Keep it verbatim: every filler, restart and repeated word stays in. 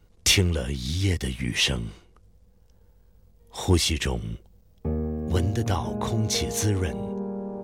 听了一夜的雨声，呼吸中闻得到空气滋润，